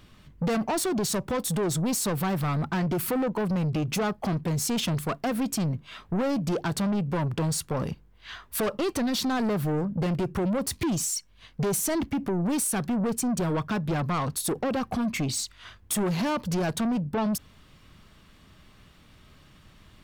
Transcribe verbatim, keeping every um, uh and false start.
Dem also dey support those wey survive am and dey follow government dey drag compensation for everything wey the atomic bomb don spoil. For international level, dem dey promote peace. They send people wey sabi wetin their waka be about to other countries to help the atomic bombs